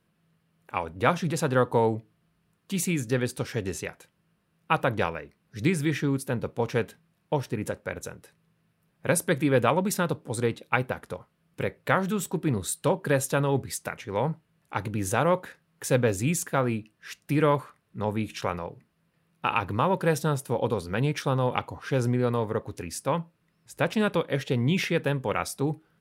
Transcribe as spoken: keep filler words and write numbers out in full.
A od ďalších desať rokov tisícdeväťstošesťdesiat. A tak ďalej. Vždy zvyšujúc tento počet o štyridsať percent. Respektíve dalo by sa na to pozrieť aj takto. Pre každú skupinu sto kresťanov by stačilo, ak by za rok k sebe získali štyroch nových členov. A ak malo kresťanstvo o dosť menej členov ako šesť miliónov v roku tristo, stačí na to ešte nižšie tempo rastu,